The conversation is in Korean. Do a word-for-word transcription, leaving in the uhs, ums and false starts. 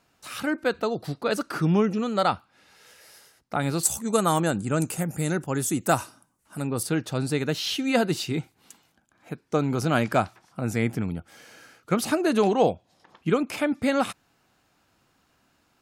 살을 뺐다고 국가에서 금을 주는 나라, 땅에서 석유가 나오면 이런 캠페인을 벌일 수 있다 하는 것을 전 세계에다 시위하듯이 했던 것은 아닐까 하는 생각이 드는군요. 그럼 상대적으로 이런 캠페인을